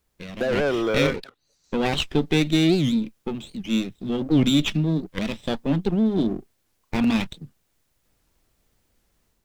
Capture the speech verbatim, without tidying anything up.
Eu, eu acho que eu peguei, como se diz, o algoritmo era só contra o, a máquina.